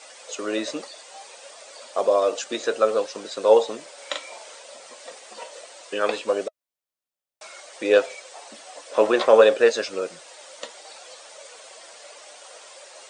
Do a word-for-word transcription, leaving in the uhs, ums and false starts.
zu releasen. Aber das Spiel ist jetzt langsam schon ein bisschen draußen. Wir haben sich mal gedacht, wir probieren es mal bei den PlayStation-Leuten.